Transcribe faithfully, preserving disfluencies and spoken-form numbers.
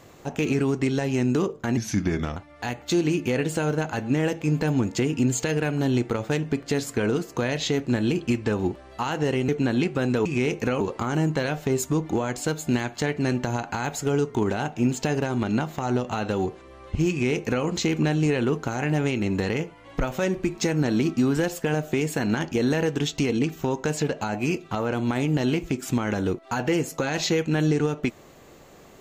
ಯಾಕೆ ಇರುವುದಿಲ್ಲ ಎಂದು ಅನಿಸಿದೆನಾ? ಆಕ್ಚುಲಿ ಎರಡ್ ಸಾವಿರದ ಹದಿನೇಳಕ್ಕಿಂತ ಮುಂಚೆ ಇನ್ಸ್ಟಾಗ್ರಾಮ್ ನಲ್ಲಿ ಪ್ರೊಫೈಲ್ ಪಿಕ್ಚರ್ಸ್ ಗಳು ಸ್ಕ್ವೇರ್ ಶೇಪ್ ನಲ್ಲಿ ಇದ್ದವು, ಆದರೆ ನಲ್ಲಿ ಬಂದವು ರೌಂಡ್. ಆನಂತರ ಫೇಸ್ಬುಕ್, ವಾಟ್ಸ್ಆಪ್, ಸ್ನ್ಯಾಪ್ಚಾಟ್ ನಂತಹ ಆಪ್ಸ್ ಗಳು ಕೂಡ ಇನ್ಸ್ಟಾಗ್ರಾಮ್ ಅನ್ನ ಫಾಲೋ ಆದವು. ಹೀಗೆ ರೌಂಡ್ ಶೇಪ್ ನಲ್ಲಿರಲು ಕಾರಣವೇನೆಂದರೆ ಪ್ರೊಫೈಲ್ ಪಿಕ್ಚರ್ ನಲ್ಲಿ ಯೂಸರ್ಸ್ ಗಳ ಫೇಸ್ ಅನ್ನ ಎಲ್ಲರ ದೃಷ್ಟಿಯಲ್ಲಿ ಫೋಕಸ್ಡ್ ಆಗಿ ಅವರ ಮೈಂಡ್ ನಲ್ಲಿ ಫಿಕ್ಸ್ ಮಾಡಲು. ಅದೇ ಸ್ಕ್ವೇರ್ ಶೇಪ್ ನಲ್ಲಿರುವ